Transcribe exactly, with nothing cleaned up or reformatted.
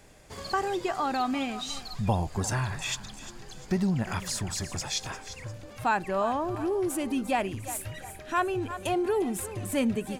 برای آرامش با گذشت بدون افسوس گذشته. فردا روز دیگری است. همین امروز زندگی